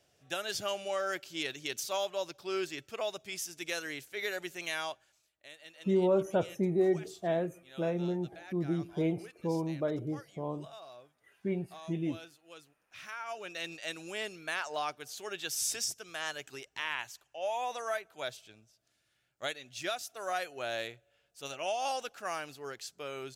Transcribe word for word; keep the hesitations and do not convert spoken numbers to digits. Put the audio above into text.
done his homework. He had he had solved all the clues. He had put all the pieces together. He had figured everything out. And, and, and, he and was succeeded question, as you know, claimant the, the to the fence thrown by his son, Prince uh, Philip. Was, was how and, and, and when Matlock would sort of just systematically ask all the right questions, right, in just the right way, so that all the crimes were exposed